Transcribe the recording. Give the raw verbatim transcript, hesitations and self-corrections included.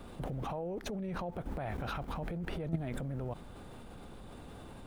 ผมเขาช่วงนี้เขาแปลกๆอะครับเขาเพี้ยนๆยังไงก็ไม่รู้